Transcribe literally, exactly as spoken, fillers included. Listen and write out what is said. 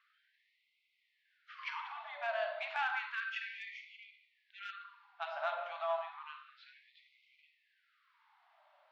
شما میبرن میفهمید در چه جوری دارن از هم جدا میکنن.